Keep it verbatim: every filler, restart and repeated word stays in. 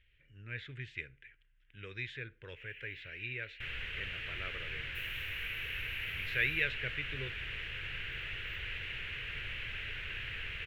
no es suficiente. Lo dice el profeta Isaías en la palabra de Dios. Isaías capítulo